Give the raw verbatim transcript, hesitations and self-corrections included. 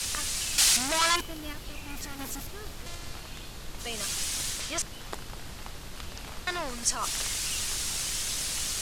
मलाई त ल्यापटपमा चलचित्र हुँदैन यस हुन्छ